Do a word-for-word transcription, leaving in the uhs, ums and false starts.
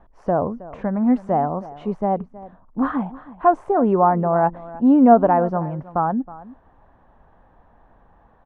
So, trimming her sails, she said, "Why, how silly you are, Nora. You know that I was only in fun."